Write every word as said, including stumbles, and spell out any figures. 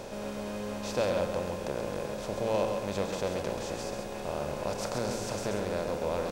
したいなと思ってるんで、そこはめちゃくちゃ見てほしいです。あの熱くさせるみたいなところある